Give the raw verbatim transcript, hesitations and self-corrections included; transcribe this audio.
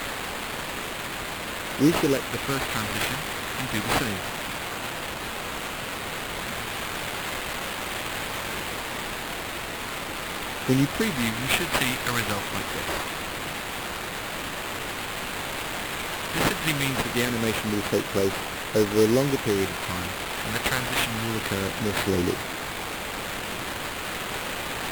We select the first transition and do the save. When you preview, you should see a result like this. This simply means that the animation will take place over a longer period of time and the transition will occur more slowly.